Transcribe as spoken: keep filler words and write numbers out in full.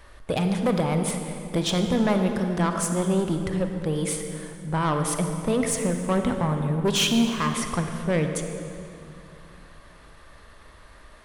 At the end of the dance, the gentleman reconducts the lady to her place, bows and thanks her for the honor which she has conferred.